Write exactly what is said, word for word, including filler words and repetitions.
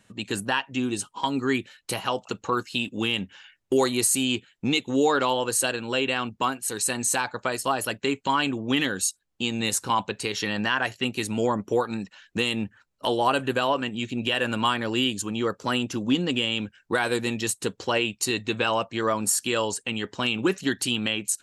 because that dude is hungry to help the Perth Heat win. Or you see Nick Ward all of a sudden lay down bunts or send sacrifice flies. Like, they find winners in this competition. And that, I think, is more important than a lot of development you can get in the minor leagues when you are playing to win the game rather than just to play to develop your own skills, and you're playing with your teammates